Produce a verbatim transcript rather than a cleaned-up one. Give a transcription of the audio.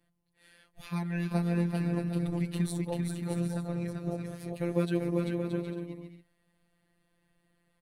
화를 당하는 길로는 돌이킬 수 없는 상황이었고 결과적으로